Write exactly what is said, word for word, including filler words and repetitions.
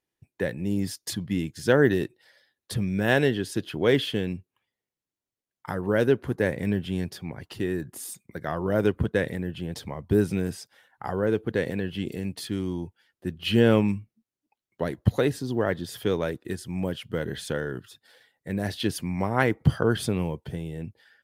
that needs to be exerted to manage a situation, I rather put that energy into my kids. Like, I rather put that energy into my business. I rather put that energy into the gym, like places where I just feel like it's much better served. And that's just my personal opinion.